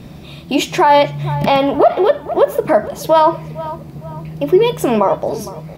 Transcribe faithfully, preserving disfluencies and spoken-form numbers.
You should try it. And what what what's the purpose? Well, if we make some marbles,